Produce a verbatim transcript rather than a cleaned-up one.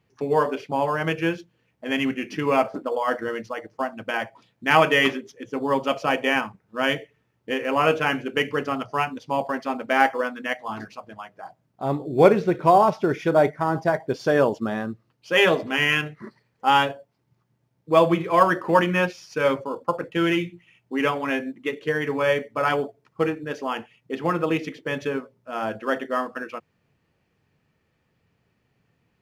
four of the smaller images, and then he would do two ups with the larger image, like a front and a back. Nowadays, it's it's the world's upside down, right? It, a lot of times, the big print's on the front and the small print's on the back around the neckline or something like that. Um, what is the cost, or should I contact the salesman? Salesman. Uh, well, we are recording this, so for perpetuity, we don't want to get carried away, but I will put it in this line. It's one of the least expensive uh, direct-to-garment printers on